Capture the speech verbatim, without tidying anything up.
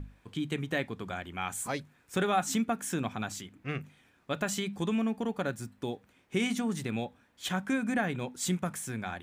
聞いてみたいことがあります、はい、それは心拍数の話、うん、私子供の頃からずっと平常時でもひゃくぐらいの心拍数があり